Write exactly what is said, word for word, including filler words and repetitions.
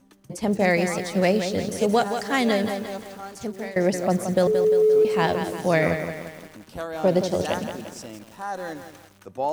temporary situation. So what kind of temporary responsibility do you have for, for the children? Same pattern. The ball